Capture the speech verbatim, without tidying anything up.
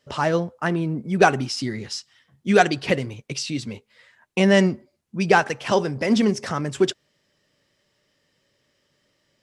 pile. I mean, you got to be serious. You got to be kidding me. Excuse me. And then we got the Kelvin Benjamin's comments, which